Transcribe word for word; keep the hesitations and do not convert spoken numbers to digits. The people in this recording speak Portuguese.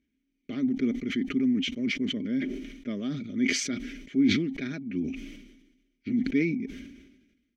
pago pela Prefeitura Municipal de Porto Alegre, está lá, anexado, foi juntado. Juntei